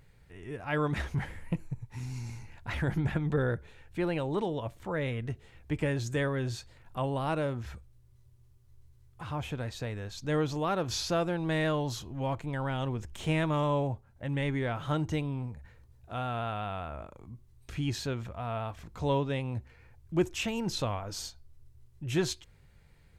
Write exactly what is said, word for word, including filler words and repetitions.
I remember I remember feeling a little afraid because there was a lot of, how should I say this? There was a lot of Southern males walking around with camo and maybe a hunting uh, piece of uh, clothing with chainsaws, just